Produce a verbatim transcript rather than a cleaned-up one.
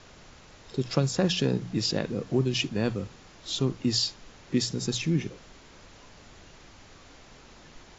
The transaction is at the ownership level, so it's business as usual.